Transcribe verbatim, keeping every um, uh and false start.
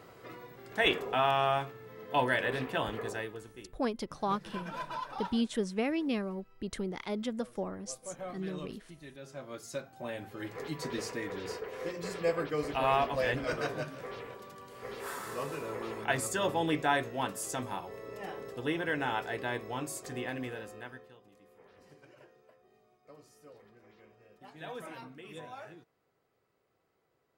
Hey, uh... oh, right, I didn't kill him because I was a bee. Point to Claw Cave. The beach was very narrow between the edge of the forests and the reef. P J does have a set plan for each of these stages. It just never goes according to plan. Okay. I still have only died once, somehow. Yeah. Believe it or not, I died once to the enemy that has never killed me before. That was still a really good hit. That was an amazing hit.